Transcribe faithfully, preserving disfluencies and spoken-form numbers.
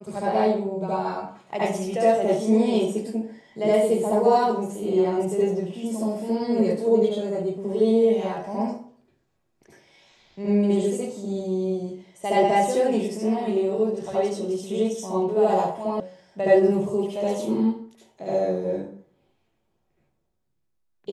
Ton travail où bah, à dix-huit heures, t'as fini et c'est tout. Là, c'est le savoir, donc c'est un espèce de puits sans fond, il y a toujours des choses à découvrir et à apprendre. Mais je sais que ça le passionne et justement, il est heureux de travailler sur des sujets qui sont un peu à la pointe bah, de nos préoccupations. Euh,